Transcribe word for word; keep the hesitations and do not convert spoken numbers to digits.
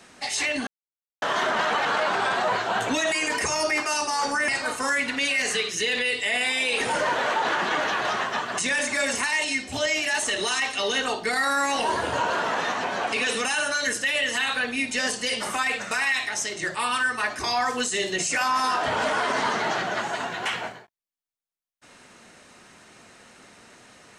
Action! Wouldn't even call me by my real name, referring to me as Exhibit A. Judge goes, how do you plead? I said, like a little girl. He goes, what I don't understand is how come you just didn't fight back? I said, Your Honor, my car was in the shop.